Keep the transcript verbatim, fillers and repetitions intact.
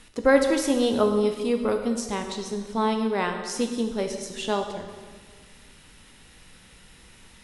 The birds were singing only a few broken snatches and flying around, seeking places of shelter.